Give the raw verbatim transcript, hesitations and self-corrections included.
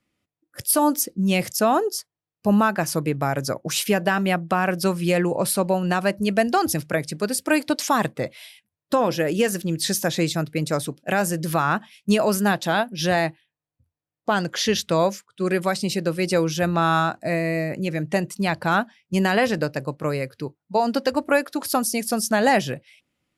chcąc, nie chcąc, pomaga sobie bardzo, uświadamia bardzo wielu osobom, nawet nie będącym w projekcie, bo to jest projekt otwarty. To, że jest w nim trzysta sześćdziesiąt pięć osób razy dwa, nie oznacza, że pan Krzysztof, który właśnie się dowiedział, że ma, e, nie wiem, tętniaka, nie należy do tego projektu, bo on do tego projektu chcąc, nie chcąc należy.